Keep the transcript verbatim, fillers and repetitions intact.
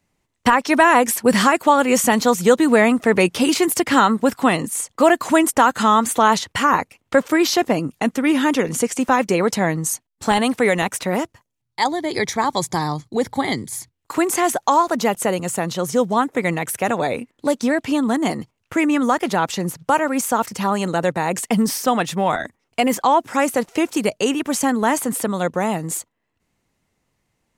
Pack your bags with high-quality essentials you'll be wearing for vacations to come with Quince. Go to quince.com slash pack for free shipping and three sixty-five day returns. Planning for your next trip? Elevate your travel style with Quince. Quince has all the jet-setting essentials you'll want for your next getaway, like European linen, premium luggage options, buttery soft Italian leather bags, and so much more. And is all priced at fifty to eighty percent less than similar brands.